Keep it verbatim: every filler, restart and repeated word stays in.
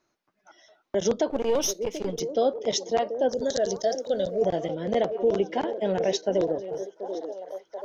Resulta curiós que fins i tot es tracta d'una realitat coneguda de manera pública en la resta d'Europa.